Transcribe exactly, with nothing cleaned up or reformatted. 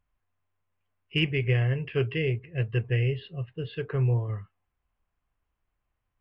He began to dig at the base of the sycamore.